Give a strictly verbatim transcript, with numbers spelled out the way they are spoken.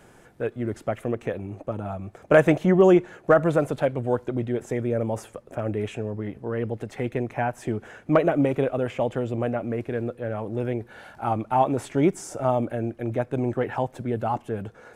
that you'd expect from a kitten. But, um, but I think he really represents the type of work that we do at Save the Animals Foundation, where we, we're able to take in cats who might not make it at other shelters and might not make it in, you know, living um, out in the streets um, and, and get them in great health to be adopted